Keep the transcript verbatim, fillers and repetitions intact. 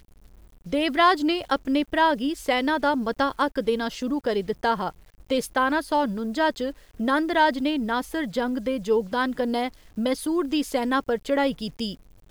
देवराज ने अपने भ्राऽ गी सैना दा मता हक्क देना शुरू करी दित्ता हा, ते सतारां सौ नुंजा च नंद राज ने नासिर जंग दे जोगदान कन्नै मैसूर दी सैना पर चढ़ाई कीती।